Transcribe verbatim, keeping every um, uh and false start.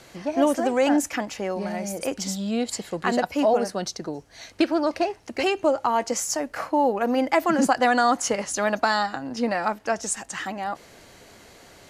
Yes, Lord of the Rings that. country almost. Yeah, it's, it's just beautiful, beautiful. And the people, I've always wanted to go. People okay? The people are just so cool. I mean, everyone looks like they're an artist or in a band, you know. I've, I just had to hang out.